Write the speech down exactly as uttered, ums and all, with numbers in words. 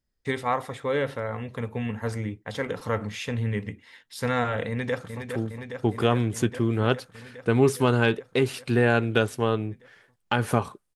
شريف عارفه شويه، فممكن اكون منحاز ليه عشان الاخراج مش عشان هنيدي. بس انا هنيدي اخر فتره Pro Programm zu tun hat, da muss man halt echt lernen, dass man einfach